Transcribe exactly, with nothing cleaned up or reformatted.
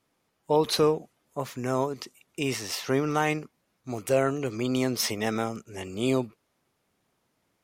Also of note is the streamlined, modern Dominion Cinema, the new